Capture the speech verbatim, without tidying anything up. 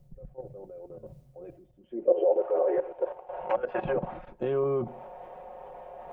On est, on, est, on est tous touchés par ce genre de conneries. Ouais, c'est sûr. Et euh,